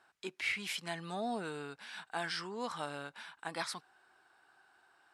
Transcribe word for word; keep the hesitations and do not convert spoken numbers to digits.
Et puis finalement, heu, un jour, heu, un garçon